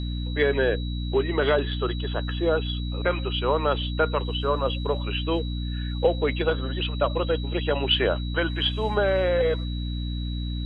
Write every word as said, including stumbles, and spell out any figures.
η οποία είναι πολύ μεγάλης ιστορικής αξίας, πέμπτος αιώνας, τέταρτος αιώνας π.Χ., όπου εκεί θα δημιουργήσουμε τα πρώτα υποβρύχια μουσεία. Ευελπιστούμε